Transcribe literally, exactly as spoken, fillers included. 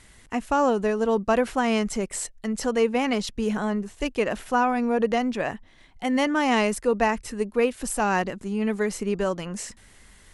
I follow their little butterfly antics until they vanish behind the thicket of flowering rhododendra, and then my eyes go back to the great facade of the university buildings.